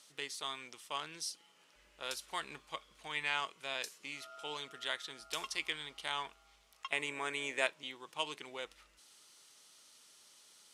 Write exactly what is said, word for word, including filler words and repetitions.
based on the funds. Uh, it's important to po point out that these polling projections don't take into account any money that the Republican whip